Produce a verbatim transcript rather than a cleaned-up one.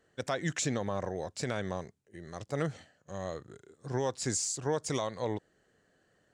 Tai yksinomaan Ruotsi, näin mä oon ymmärtänyt. Ruotsis, Ruotsilla on ollut